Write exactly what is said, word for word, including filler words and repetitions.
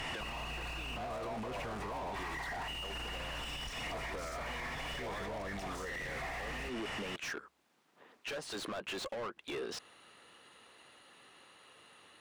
No, it almost turns it off. That's uh, too much volume on the radio. Only with nature, just as much as art is.